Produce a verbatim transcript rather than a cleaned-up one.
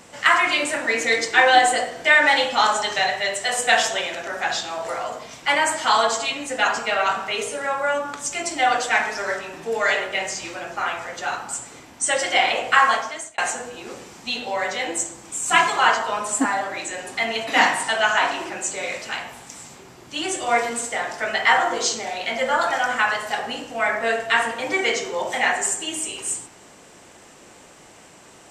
After doing some research, I realized that there are many positive benefits, especially in the professional world. And as college students about to go out and face the real world, it's good to know which factors are working for and against you when applying for jobs. So today, I'd like to discuss with you the origins, psychological and societal reasons, and the effects of the high-income stereotype. These origins stem from the evolutionary and developmental habits that we form both as an individual and as a species.